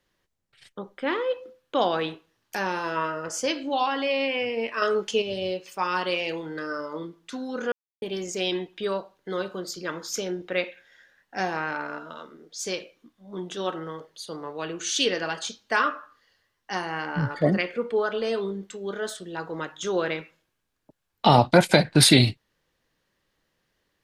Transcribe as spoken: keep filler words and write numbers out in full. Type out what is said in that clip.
Ok, poi eh, se vuole anche fare un, un tour, per esempio, noi consigliamo sempre, eh, se un giorno insomma vuole uscire dalla città, eh, Ok. potrei proporle un tour sul Lago Maggiore. Ah, perfetto, sì.